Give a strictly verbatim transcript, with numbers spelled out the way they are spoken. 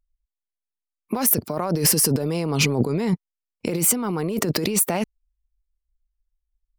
Vos tik parodai susidomėjimą žmogumi ir jis ima manyti turys teisę